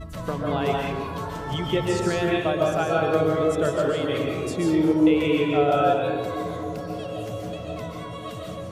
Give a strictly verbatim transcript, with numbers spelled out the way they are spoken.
from like you get stranded by the side of the road and it starts raining to a uh,